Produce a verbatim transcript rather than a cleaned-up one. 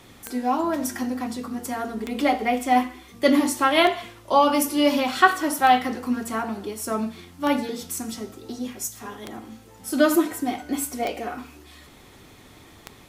Hvis du har en, så kan du kanskje kommentere noe du gleder deg til denne høstferien. Og hvis du har hatt høstferie, kan du kommentere noe som var gildt som skjedde i høstferien. Så da snakkes vi neste uke.